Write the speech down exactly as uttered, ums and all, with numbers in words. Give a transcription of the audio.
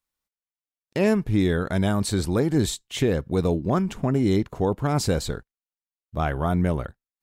Ampere announces latest chip with a one twenty-eight core processor. By Ron Miller.